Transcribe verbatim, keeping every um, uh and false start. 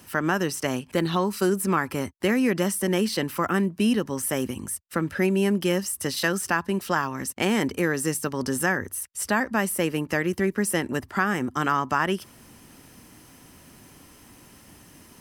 for Mother's Day, then Whole Foods Market. They're your destination for unbeatable savings, from premium gifts to show-stopping flowers and irresistible desserts. Start by saving thirty-three percent with Prime on all body